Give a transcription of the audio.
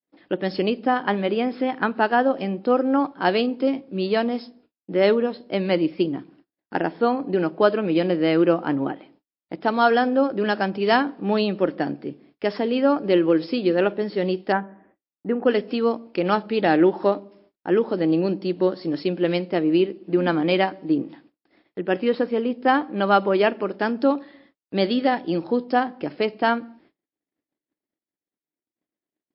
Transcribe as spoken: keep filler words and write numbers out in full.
Los pensionistas almerienses han pagado en torno a veinte millones de euros en medicina, a razón de unos cuatro millones de euros anuales. Estamos hablando de una cantidad muy importante que ha salido del bolsillo de los pensionistas, de un colectivo que no aspira a lujo, a lujo de ningún tipo, sino simplemente a vivir de una manera digna. El Partido Socialista no va a apoyar, por tanto, medidas injustas que afectan